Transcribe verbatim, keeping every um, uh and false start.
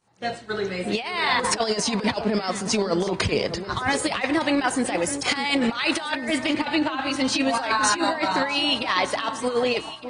That's really amazing. Yeah. He was telling us you've been helping him out since you were a little kid. Honestly, I've been helping him out since I was ten. My daughter has been cupping coffee since she was like two or three. Yeah, it's absolutely,